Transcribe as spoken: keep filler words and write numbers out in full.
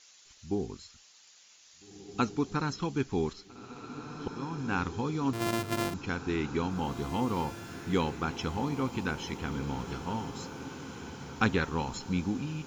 بز. از بت‌پرست‌ها بپرس خدا نرهای آن کرده یا ماده ها را یا بچه هایی را که در شکم ماده هاست؟ اگر راست میگویی